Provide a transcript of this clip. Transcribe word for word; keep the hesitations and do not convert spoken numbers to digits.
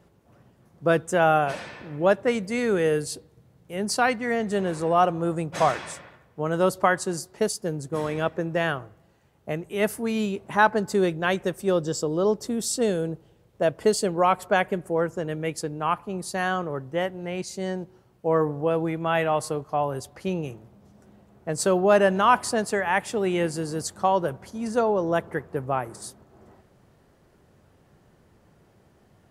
But uh, what they do is, inside your engine is a lot of moving parts. One of those parts is pistons going up and down. And if we happen to ignite the fuel just a little too soon, that piston rocks back and forth and it makes a knocking sound or detonation, or what we might also call as pinging. And so what a knock sensor actually is, is it's called a piezoelectric device.